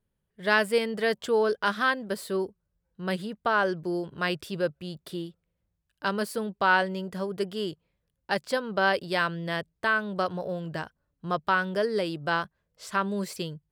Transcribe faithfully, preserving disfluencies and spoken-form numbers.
ꯔꯥꯖꯦꯟꯗ꯭ꯔ ꯆꯣꯜ ꯑꯍꯥꯟꯕꯁꯨ ꯃꯍꯤꯄꯥꯜꯕꯨ ꯃꯥꯏꯊꯤꯕ ꯄꯤꯈꯤ ꯑꯃꯁꯨꯡ ꯄꯥꯜ ꯅꯤꯡꯊꯧꯗꯒꯤ ꯑꯆꯝꯕ ꯌꯥꯝꯅ ꯇꯥꯡꯕ ꯃꯑꯣꯡꯗ ꯃꯄꯥꯡꯒꯜ ꯂꯩꯕ ꯁꯥꯃꯨꯁꯤꯡ